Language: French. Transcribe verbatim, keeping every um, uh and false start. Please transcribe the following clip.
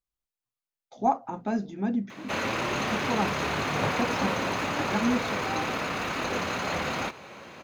trois impasse du Mas du Puy, quatre-vingt-sept, quatre cent, Verneuil-sur-Couve